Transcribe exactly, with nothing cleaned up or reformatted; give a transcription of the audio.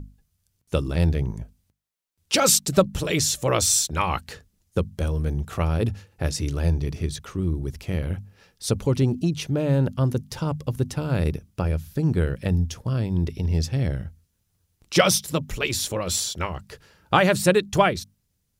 The landing. "Just the place for a Snark," the bellman cried as he landed his crew with care, supporting each man on the top of the tide by a finger entwined in his hair. "Just the place for a Snark. I have said it twice."